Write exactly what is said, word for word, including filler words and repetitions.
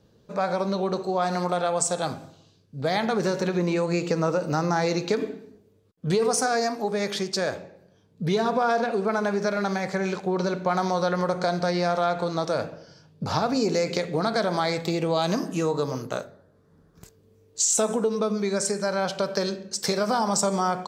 പകർന്നു കൊടുക്കുവാനുമുള്ളൊരവസരം വേണ്ട വിധത്തിൽ വിനിയോഗിക്കുന്നത് നന്നായിരിക്കും. വ്യവസായം ഉപേക്ഷിച്ച് വ്യാപാര വിപണന വിതരണ മേഖലയിൽ കൂടുതൽ പണം മുതൽ മുടക്കാൻ തയ്യാറാക്കുന്നത് ഭാവിയിലേക്ക് ഗുണകരമായി തീരുവാനും യോഗമുണ്ട്. സകുടുംബം വികസിത രാഷ്ട്രത്തിൽ സ്ഥിരതാമസമാക്കും